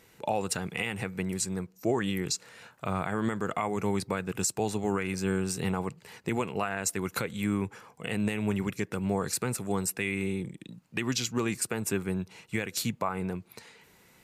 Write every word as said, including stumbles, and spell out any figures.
all the time and have been using them for years. Uh, I remembered I would always buy the disposable razors, and I would they wouldn't last. They would cut you, and then when you would get the more expensive ones, they they were just really expensive, and you had to keep buying them.